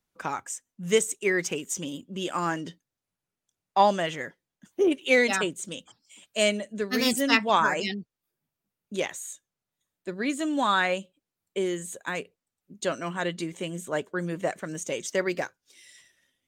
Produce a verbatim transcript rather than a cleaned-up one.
Cox. This irritates me beyond all measure. It irritates yeah. me. And the and reason why, yes, the reason why is I don't know how to do things like remove that from the stage. There we go.